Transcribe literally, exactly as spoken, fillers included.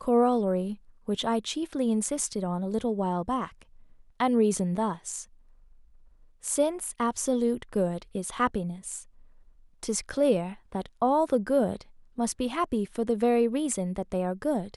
corollary, which I chiefly insisted on a little while back, and reason thus. Since absolute good is happiness, 'tis clear that all the good must be happy for the very reason that they are good.